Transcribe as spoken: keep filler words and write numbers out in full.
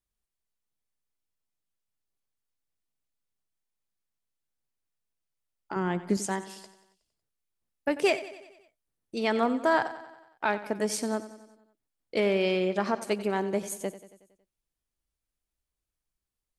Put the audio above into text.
Aa, güzel. Peki yanında arkadaşını e, rahat ve güvende hissettiğin